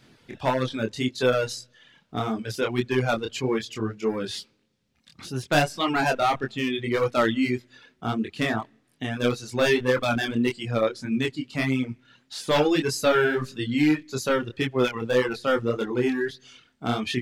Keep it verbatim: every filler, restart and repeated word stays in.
Paul is going to teach us um, is that we do have the choice to rejoice. So this past summer, I had the opportunity to go with our youth um, to camp, and there was this lady there by the name of Nikki Hooks, and Nikki came solely to serve the youth, to serve the people that were there, to serve the other leaders. Um, she